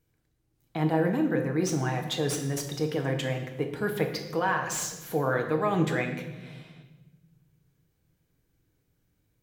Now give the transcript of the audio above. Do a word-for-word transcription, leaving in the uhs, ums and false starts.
And I remember the reason why I've chosen this particular drink, the perfect glass for the wrong drink,